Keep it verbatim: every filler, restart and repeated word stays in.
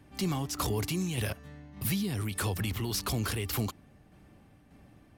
optimal zu koordinieren. Wie Recovery Plus konkret funktioniert,